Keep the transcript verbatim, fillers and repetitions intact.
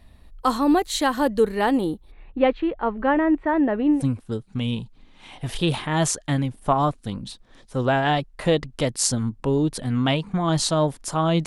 अहमद शाह दुर्रानी याची अफगाणांचा नवीन with me if he has any farthings so that I could get some boots and make myself tidy.